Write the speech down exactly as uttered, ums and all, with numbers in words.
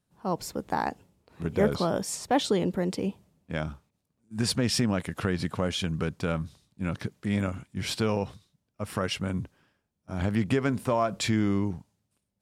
helps with that. It You're does. close, especially in Printy. Yeah. This may seem like a crazy question, but, um, you know, being a, you're still a freshman. Uh, have you given thought to